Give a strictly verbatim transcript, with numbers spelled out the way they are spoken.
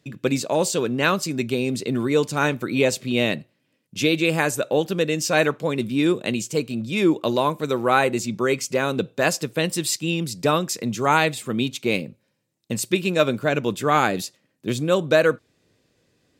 but he's also announcing the games in real time for E S P N. J J has the ultimate insider point of view, and he's taking you along for the ride as he breaks down the best defensive schemes, dunks, and drives from each game. And speaking of incredible drives, there's no better